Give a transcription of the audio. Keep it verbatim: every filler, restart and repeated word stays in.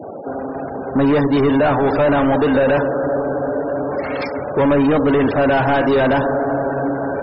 من يهده الله فلا مضل له ومن يضلل فلا هادي له